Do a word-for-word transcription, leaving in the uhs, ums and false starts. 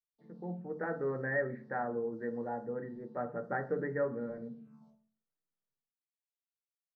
O computador, né? Eu instalo os emuladores e passo a tarde toda jogando.